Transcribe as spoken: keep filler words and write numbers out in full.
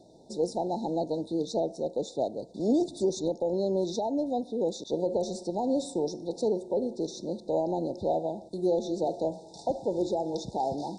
Wezwana Hanna Gąkiewicz-Waltz jako świadek. Nikt już nie powinien mieć żadnych wątpliwości, że wykorzystywanie służb do celów politycznych to łamanie prawa i grozi za to odpowiedzialność karna.